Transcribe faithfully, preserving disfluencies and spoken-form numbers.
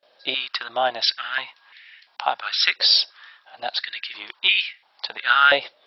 e to the minus I pi by six, and that's going to give you e to the I